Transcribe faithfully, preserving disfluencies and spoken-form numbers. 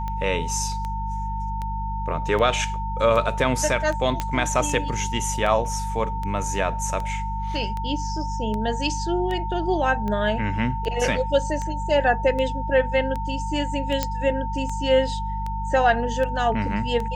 É isso. Pronto, eu acho que uh, até um certo ponto começa a ser prejudicial se for demasiado, sabes? Sim, isso sim, mas isso em todo o lado, não é? Uhum, eu, eu vou ser sincera, até mesmo para ver notícias, em vez de ver notícias, sei lá, no jornal, uhum. que devia vir